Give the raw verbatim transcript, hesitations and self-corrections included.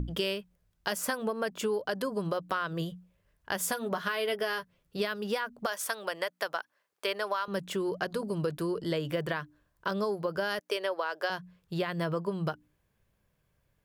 ꯒꯦ ꯑꯁꯪꯕ ꯃꯆꯨ ꯑꯗꯨꯒꯨꯝꯕ ꯄꯥꯝꯃꯤ, ꯑꯁꯪꯕ ꯍꯥꯏꯔꯒ ꯌꯥꯝ ꯌꯥꯛꯄ ꯑꯁꯪꯕ ꯅꯠꯇꯕ ꯇꯦꯟꯅꯋꯥ ꯃꯆꯨ ꯑꯗꯨꯒꯨꯝꯕꯗꯨ ꯂꯩꯒꯗ꯭ꯔꯥ? ꯑꯉꯧꯕꯒ ꯇꯦꯟꯅꯋꯥꯒ ꯌꯥꯟꯅꯕꯒꯨꯝꯕ꯫